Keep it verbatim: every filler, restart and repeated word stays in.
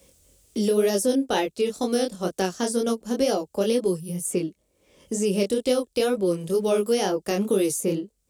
ল'ৰাজন পাৰ্টিৰ সময়ত হতাশাজনকভাৱে অকলে বহি আছিল যিহেতু তেওঁক তেওঁৰ বন্ধুবৰ্গই আওকাণ কৰিছিল।